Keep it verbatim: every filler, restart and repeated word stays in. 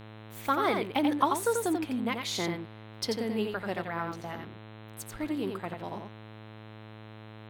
fun, and also some connection to the neighborhood around them. It's pretty incredible.